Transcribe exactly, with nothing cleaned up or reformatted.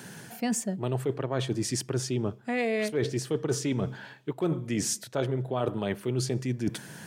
Ofensa. Mas não foi para baixo, eu disse isso para cima. É. Percebeste? Isso foi para cima. Eu quando disse, tu estás mesmo com ar de mãe, foi no sentido de... Tu,